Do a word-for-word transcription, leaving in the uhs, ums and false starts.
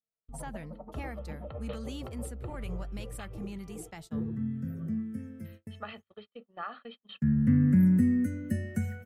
Southern Character. We believe in supporting what makes our community special. Ich mache jetzt so richtig Nachrichten.